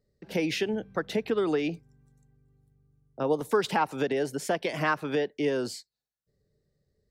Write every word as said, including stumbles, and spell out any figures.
application, particularly, uh, well, the first half of it is. The second half of it is